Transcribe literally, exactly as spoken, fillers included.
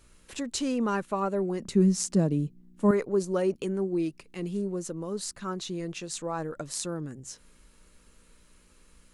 After tea, my father went to his study, for it was late in the week, and he was a most conscientious writer of sermons.